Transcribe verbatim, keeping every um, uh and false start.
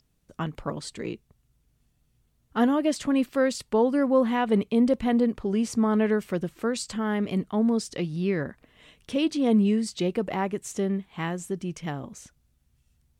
on Pearl Street. On August twenty-first, Boulder will have an independent police monitor for the first time in almost a year. K G N U's Jacob Agatston has the details.